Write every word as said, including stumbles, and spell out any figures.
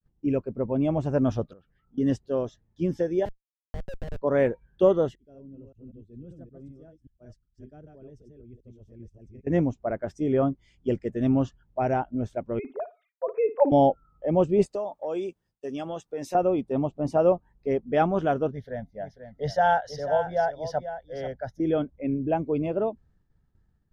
y lo que proponíamos hacer nosotros. Y en estos quince días recorrer todos y cada uno de los puntos de nuestra provincia para explicar cuál es el proyecto socialista, el que tenemos para Castilla y León y el que tenemos para nuestra provincia. Porque como hemos visto, hoy teníamos pensado y tenemos pensado que veamos las dos diferencias. Esa, esa Segovia, Segovia y esa, y esa eh, Castilla y León en blanco y negro,